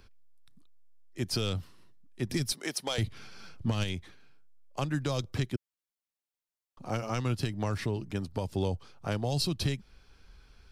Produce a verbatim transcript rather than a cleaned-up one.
it's a it, it's it's my my underdog pick. I, I'm going to take Marshall against Buffalo. I am also taking